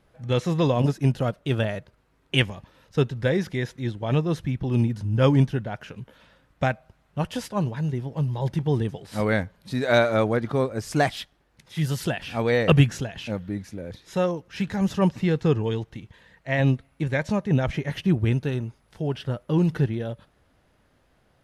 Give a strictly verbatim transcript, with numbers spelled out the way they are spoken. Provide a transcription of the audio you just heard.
This is the longest intro I've ever had, ever. So today's guest is one of those people who needs no introduction, but not just on one level, on multiple levels. Oh, yeah. She's, uh, uh, what do you call a slash? She's a slash. Oh, yeah. A big slash. A big slash. So she comes from theatre royalty. And if that's not enough, she actually went and forged her own career